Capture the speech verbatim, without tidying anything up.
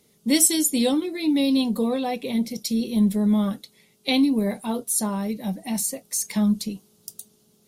This is the only remaining gore-like entity in Vermont, anywhere outside of Essex County.